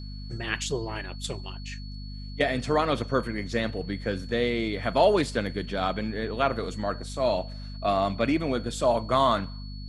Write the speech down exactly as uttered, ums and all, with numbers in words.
match the lineup so much. Yeah, and Toronto's a perfect example because they have always done a good job, and a lot of it was Marc Gasol. Um, but even with Gasol gone,